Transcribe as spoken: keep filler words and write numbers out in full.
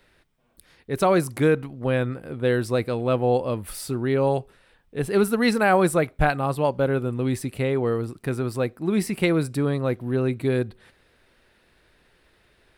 It's always good when there's like a level of surreal. It's, it was the reason I always liked Patton Oswalt better than Louis C K, where it was because it was like Louis C K was doing like really good